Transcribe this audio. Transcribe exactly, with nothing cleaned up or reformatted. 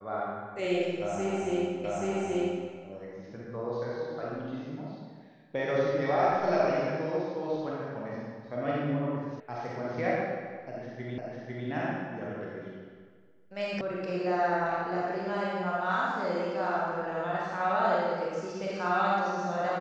Sí, sí, está, sí, sí, está, sí. a ver, existen todos esos, hay muchísimos, pero si te vas a la raíz de todos, todos cuentan con eso. O sea, no hay ninguno que sea a secuenciar, a discriminar, a discriminar y a repetir. Me encanta porque la, la prima de mi mamá se dedica a programar Java desde que existe Java, entonces ahora